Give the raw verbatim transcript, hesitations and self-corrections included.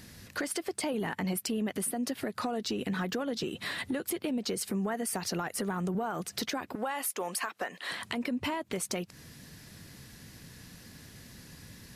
Christopher Taylor and his team at the Centre for Ecology and Hydrology looked at images from weather satellites around the world to track where storms happen and compared this data